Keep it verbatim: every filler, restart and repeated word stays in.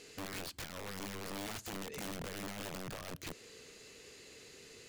in his power, and there was nothing that anybody, not even God, could